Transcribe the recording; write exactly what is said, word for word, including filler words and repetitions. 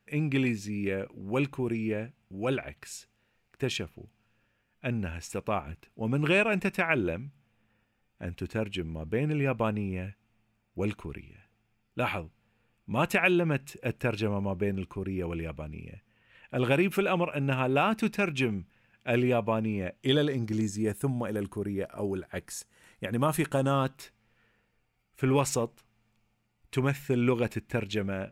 الإنجليزية والكورية والعكس، اكتشفوا أنها استطاعت ومن غير أن تتعلم أن تترجم ما بين اليابانية والكورية. لاحظ، ما تعلمت الترجمة ما بين الكورية واليابانية. الغريب في الأمر أنها لا تترجم اليابانية إلى الإنجليزية ثم إلى الكورية أو العكس، يعني ما في قناة في الوسط تمثل لغة الترجمة